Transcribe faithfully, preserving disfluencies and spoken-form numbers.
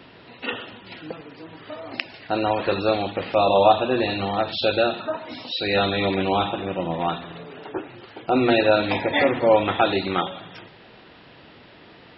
أنه تلزمه كفارة واحدة لأنه أفسد صيام يوم واحد من رمضان. أما إذا لم يكفر فهو محل إجماع.